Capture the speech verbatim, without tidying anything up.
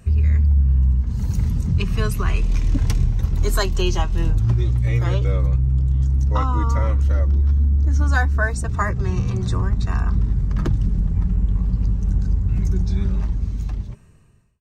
Here. It feels like it's like deja vu. Ain't right? It though? Like oh, we time travel. This was our first apartment in Georgia. The gym.